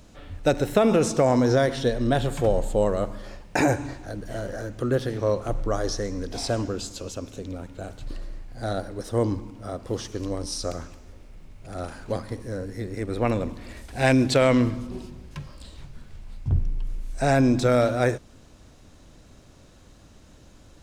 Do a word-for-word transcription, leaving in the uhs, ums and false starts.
that the thunderstorm is actually a metaphor for a, a, a political uprising, the Decembrists or something like that, uh, with whom uh, Pushkin was, uh, uh, well, he, uh, he, he was one of them. And, um, and uh, I